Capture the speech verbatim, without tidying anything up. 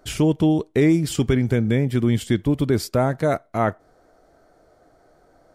Souto, ex-superintendente do Instituto, destaca a